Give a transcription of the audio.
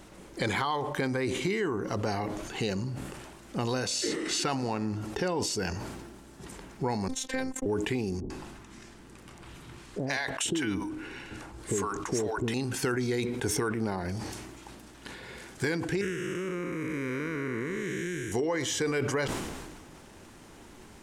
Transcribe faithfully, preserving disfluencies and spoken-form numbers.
And how can they hear about him unless someone tells them? Romans ten fourteen. Acts two, fourteen, thirty-eight to thirty-nine. Then Peter, voice and address,